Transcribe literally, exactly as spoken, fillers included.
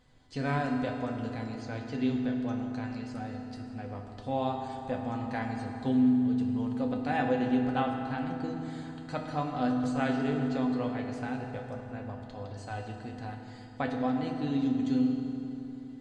ច្រើនពាក់ព័ន្ធលើការងារស្រាវជ្រាវពាក់ព័ន្ធនឹងការងារស្រាវជ្រាវផ្នែកវប្បធម៌ពាក់ព័ន្ធនឹងការងារសង្គមមួយចំនួនក៏ប៉ុន្តែអ្វីដែលយើងផ្ដោតសំខាន់ហ្នឹងគឺខិតខំស្រាវជ្រាវនិងចងក្រងឯកសារដែលពាក់ព័ន្ធផ្នែកវប្បធម៌ដោយសារយើងឃើញថាបច្ចុប្បន្ននេះគឺយុវជន